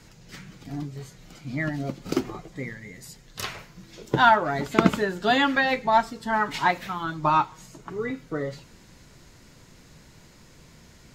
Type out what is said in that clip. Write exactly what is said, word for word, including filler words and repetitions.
I'm just tearing up. Oh, there it is. Alright, so it says Glam Bag BoxyCharm Icon Box Refresh.